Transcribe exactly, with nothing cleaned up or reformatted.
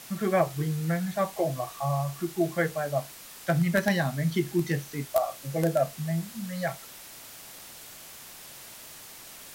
ก็คือแบบวินแม่งชอบโกงราคาคือกูเคยไปแบบแต่นี้ไปสยามแม่งคิดกูเจ็ดสิบอ่ะกูก็เลยแบบไม่ไม่อยาก